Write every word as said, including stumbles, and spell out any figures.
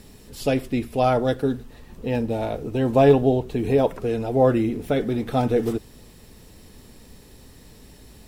safety fly record, and uh, they're available to help. And I've already, in fact, been in contact with